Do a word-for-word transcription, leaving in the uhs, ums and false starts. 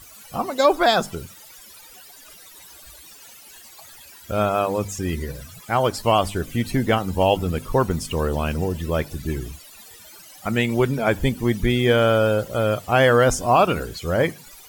I'm gonna go faster. Uh, let's see here. Alex Foster, if you two got involved in the Corbin storyline, what would you like to do? I mean, wouldn't I think we'd be uh, uh, I R S auditors, right?